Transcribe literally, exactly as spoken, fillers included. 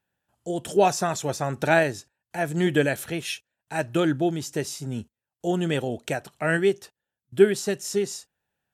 au trois cent soixante-treize avenue de la Friche à Dolbeau-Mistassini, au numéro quatre un huit, deux sept six,